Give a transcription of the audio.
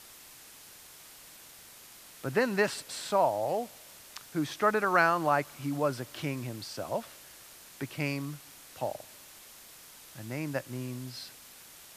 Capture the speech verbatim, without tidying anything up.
But then this Saul, who strutted around like he was a king himself, became Paul, a name that means